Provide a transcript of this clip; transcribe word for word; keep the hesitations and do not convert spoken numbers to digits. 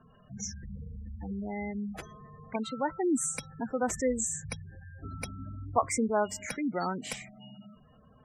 And then a bunch of weapons. Knuckle dusters, boxing gloves, tree branch,